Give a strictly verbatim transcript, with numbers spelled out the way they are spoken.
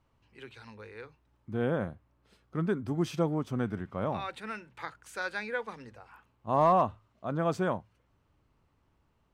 이렇게 하는 거예요. 네. 그런데 누구시라고 전해드릴까요? 아, 저는 박 사장이라고 합니다. 아, 안녕하세요.